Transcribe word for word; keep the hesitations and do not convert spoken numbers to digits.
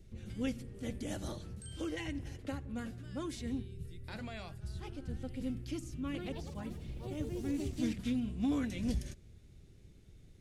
with the devil, who then got my promotion. Out of my office. I get to look at him kiss my ex-wife every freaking morning.